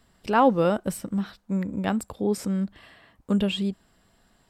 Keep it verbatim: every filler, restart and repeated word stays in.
Ich glaube, es macht einen ganz großen Unterschied,